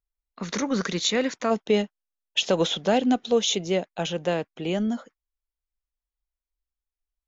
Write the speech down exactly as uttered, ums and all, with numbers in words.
Вдруг закричали в толпе, что государь на площади ожидает пленных